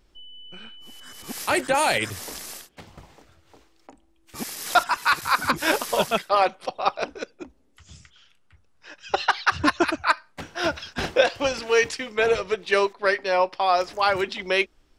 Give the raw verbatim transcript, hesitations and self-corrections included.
I died. Oh God, Pause. That was way too meta of a joke right now, Pause. Why would you make